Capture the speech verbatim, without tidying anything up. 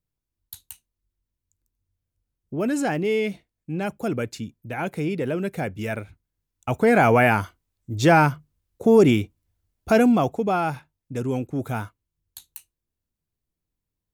Wani zane na kwalbati da aka yi da launuka biyar. Akwai rawaya, ja, kore, farin makuba da ruwan kuka.